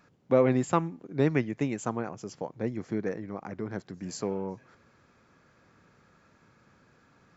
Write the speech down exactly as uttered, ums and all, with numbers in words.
but when it's some then when you think it's someone else's fault then you feel that you know I don't have to be so